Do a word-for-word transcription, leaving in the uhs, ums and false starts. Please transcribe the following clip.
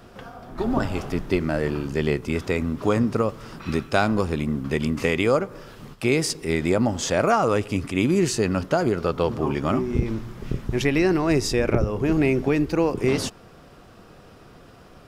¿Cómo es este tema del, del ETI, este encuentro de tangos del, del interior, que es, eh, digamos, cerrado? Hay que inscribirse, no está abierto a todo público, ¿no? Eh, en realidad no es cerrado, es un encuentro, es